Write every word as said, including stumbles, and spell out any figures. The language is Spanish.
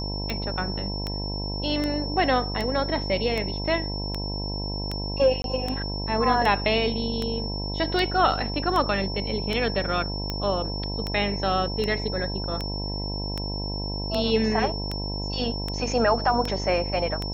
es chocante. Y bueno, ¿alguna otra serie viste? Eh, ¿Alguna ay, otra peli? Yo estoy, co- estoy como con el, te- el género terror o suspenso, thriller psicológico. Y eh, ¿sabes? mm, Sí, sí, sí, me gusta mucho ese género.